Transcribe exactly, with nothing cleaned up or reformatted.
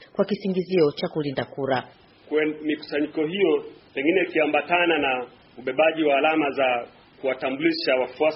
kwa kisingizio cha kulinda kura. Kwa mikusanyiko hiyo pengine kiambatana na ubebaji wa alama za kuwatambulisha wafuasi